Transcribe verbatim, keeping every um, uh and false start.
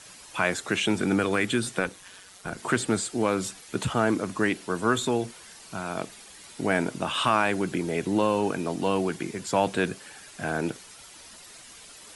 pious Christians in the Middle Ages that uh, Christmas was the time of great reversal, uh, when the high would be made low and the low would be exalted, and